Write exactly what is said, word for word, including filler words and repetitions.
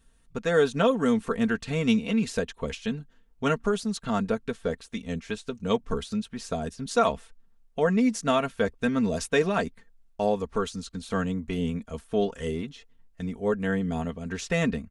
But there is no room for entertaining any such question when a person's conduct affects the interest of no persons besides himself, or needs not affect them unless they like, all the persons concerning being of full age and the ordinary amount of understanding.